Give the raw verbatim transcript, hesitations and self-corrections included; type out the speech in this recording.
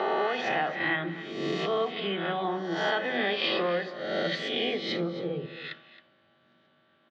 Boy Scout and located along the southern shores of Sea Sea.